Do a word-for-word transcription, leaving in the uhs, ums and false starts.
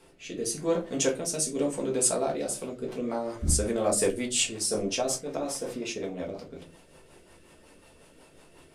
Și, desigur, încercăm să asigurăm fondul de salarii, astfel încât lumea să vină la servici, să muncească, dar să fie și remunerată pentru